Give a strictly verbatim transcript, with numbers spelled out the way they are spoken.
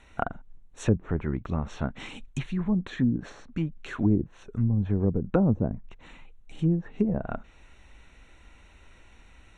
uh, said Frederick Larsan. "If you want to speak with Monsieur Robert Darzac, he is here."